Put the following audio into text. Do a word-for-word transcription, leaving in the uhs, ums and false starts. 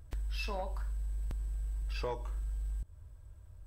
шок, шок,